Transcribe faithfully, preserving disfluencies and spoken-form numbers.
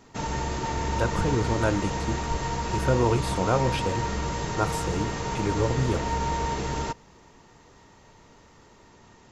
D'après le journal L'Équipe, les favoris sont La Rochelle, Marseille et le Morbihan.